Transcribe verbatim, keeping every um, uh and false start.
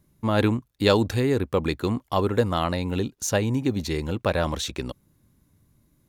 മാരും യൗധേയ റിപ്പബ്ലിക്കും അവരുടെ നാണയങ്ങളിൽ സൈനിക വിജയങ്ങൾ പരാമർശിക്കുന്നു.